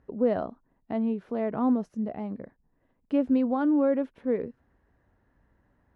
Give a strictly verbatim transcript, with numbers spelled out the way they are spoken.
Will," and he flared almost into anger, "give me one word of truth."